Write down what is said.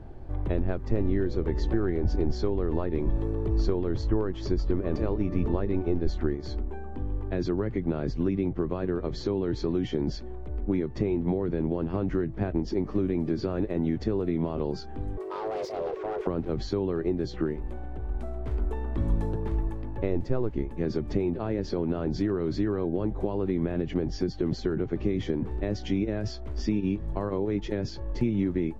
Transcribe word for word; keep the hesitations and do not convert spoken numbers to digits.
and have ten years of experience in solar lighting, solar storage system and L E D lighting industries. As a recognized leading provider of solar solutions, we obtained more than one hundred patents including design and utility models, always in the forefront of solar industry. Entelechy has obtained I S O nine thousand one Quality Management System Certification, S G S, C E, R O H S, T U V,